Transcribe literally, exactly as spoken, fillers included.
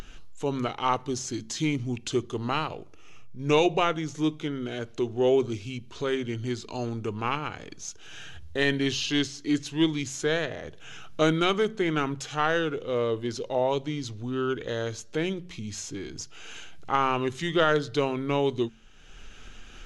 from the opposite team who took him out. Nobody's looking at the role that he played in his own demise. And it's just, it's really sad. Another thing I'm tired of is all these weird-ass think pieces. Um, if you guys don't know, the